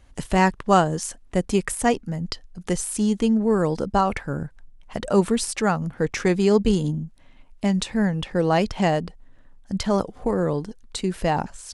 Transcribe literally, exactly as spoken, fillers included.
The fact was that the excitement of the seething world about her had overstrung her trivial being and turned her light head until it whirled too fast.